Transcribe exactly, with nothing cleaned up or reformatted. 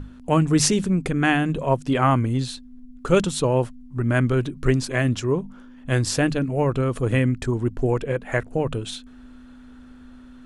On receiving command of the armies, Kutuzov remembered Prince Andrew and sent an order for him to report at headquarters.